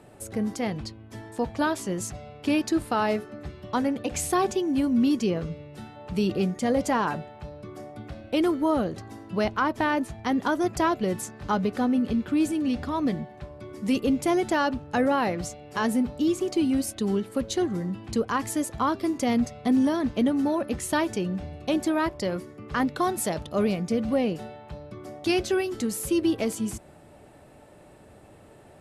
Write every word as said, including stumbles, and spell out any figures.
content for classes K to five on an exciting new medium, the IntelliTab. In a world where iPads and other tablets are becoming increasingly common, the IntelliTab arrives as an easy-to-use tool for children to access our content and learn in a more exciting, interactive and concept-oriented way. Catering to C B S E